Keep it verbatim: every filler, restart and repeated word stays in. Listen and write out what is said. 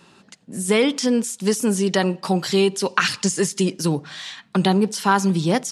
seltenst wissen sie dann konkret so, ach, das ist die, so. Und dann gibt's Phasen wie jetzt,